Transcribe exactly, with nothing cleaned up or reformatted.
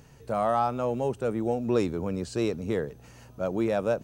I know most of you won't believe it when you see it and hear it, but we have that